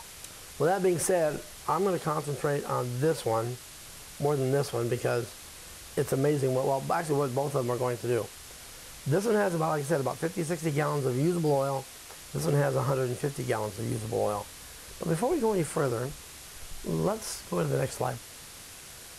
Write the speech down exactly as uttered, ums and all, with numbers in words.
With that being said, I'm going to concentrate on this one more than this one because it's amazing what, well, actually what both of them are going to do. This one has about, like I said, about fifty, sixty gallons of usable oil. This one has one hundred fifty gallons of usable oil. But before we go any further, let's go to the next slide.